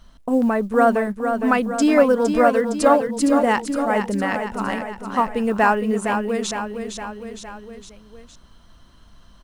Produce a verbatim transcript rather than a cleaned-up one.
Oh, my brother, oh, my, brother, my brother, dear my little dear brother, little don't, don't do don't that, do cried that, the magpie, hopping about in his anguish.